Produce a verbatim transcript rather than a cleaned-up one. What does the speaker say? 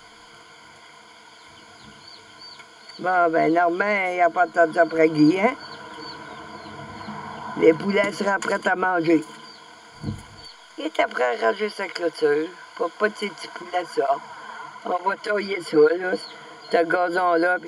Bon, ben, Normand, il n'a pas attendu après Guy, hein? Les poulets seraient prêts à manger. Il était prêt à ranger sa clôture pour pas de ces petits poulets ça. On va tailler ça, là, ce gazon-là.